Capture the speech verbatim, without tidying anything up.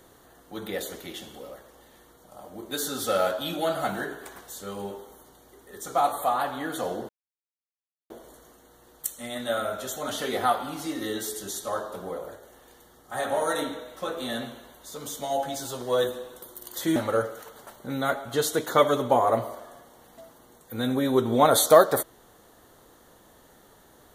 wood gasification boiler. Uh, this is a E one hundred, so it's about five years old. And uh, just want to show you how easy it is to start the boiler. I have already put in some small pieces of wood, two diameter, and not just to cover the bottom. And then we would want to start the